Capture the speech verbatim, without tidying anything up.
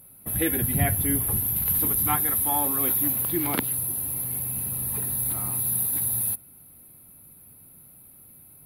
Pivot if you have to, so it's not going to fall really too too much.